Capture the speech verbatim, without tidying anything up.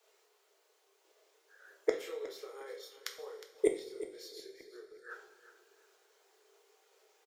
Mitchell is the highest point east of the Mississippi River.